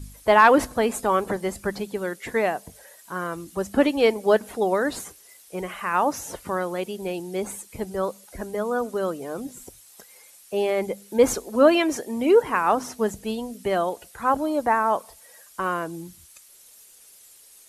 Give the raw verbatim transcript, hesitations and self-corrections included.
that I was placed on for this particular trip um, was putting in wood floors in a house for a lady named Miss Camilla, Camilla Williams. And Miss Williams' new house was being built probably about um,